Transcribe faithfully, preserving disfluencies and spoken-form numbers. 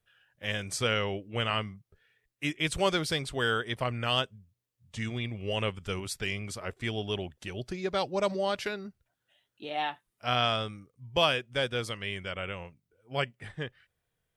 And so when I'm, it, it's one of those things where if I'm not doing one of those things, I feel a little guilty about what I'm watching. Yeah. Um, but that doesn't mean that I don't, like,